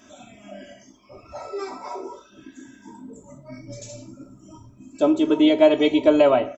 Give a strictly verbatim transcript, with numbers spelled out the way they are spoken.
ચમચી બધી એકારે ભેગી કરી લેવાય.